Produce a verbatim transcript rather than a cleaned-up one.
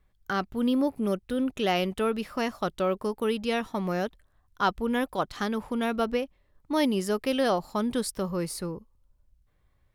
আপুনি মোক নতুন ক্লায়েণ্টৰ বিষয়ে সতৰ্ক কৰি দিয়াৰ সময়ত আপোনাৰ কথা নুশুনাৰ বাবে মই নিজকে লৈ অসন্তুষ্ট হৈছোঁ।